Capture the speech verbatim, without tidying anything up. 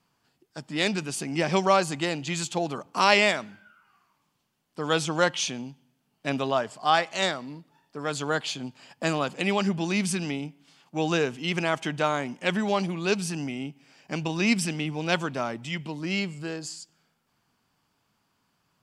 At the end of this thing, yeah, he'll rise again. Jesus told her, I am the resurrection and the life. I am the resurrection and the life. Anyone who believes in me will live even after dying. Everyone who lives in me and believes in me will never die. Do you believe this